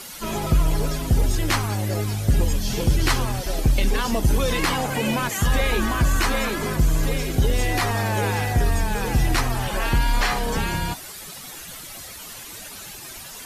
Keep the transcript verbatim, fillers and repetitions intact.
And I'ma put it on for my state, my state. Yeah.